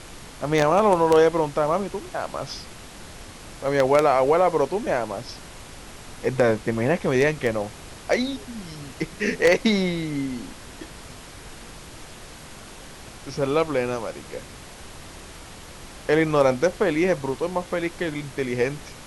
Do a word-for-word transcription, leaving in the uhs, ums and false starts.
A mi mamá no, no lo voy a preguntar, mami, ¿tú me amas? A mi abuela, abuela, pero tú me amas. ¿Te imaginas que me digan que no? ¡Ay! ¡Ey! Esa es la plena, marica. El ignorante es feliz, el bruto es más feliz que el inteligente.